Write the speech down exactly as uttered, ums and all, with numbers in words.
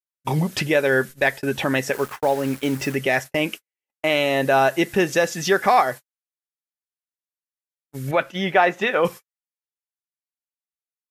group together, back to the termites that were crawling into the gas tank, and uh, it possesses your car. What do you guys do?